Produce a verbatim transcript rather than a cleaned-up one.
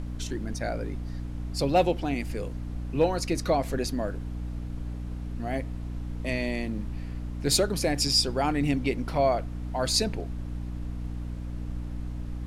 street mentality. So level playing field. Lawrence gets caught for this murder, right? And the circumstances surrounding him getting caught are simple.